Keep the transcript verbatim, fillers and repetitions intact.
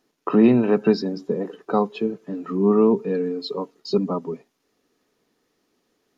Green represents the agriculture and rural areas of Zimbabwe.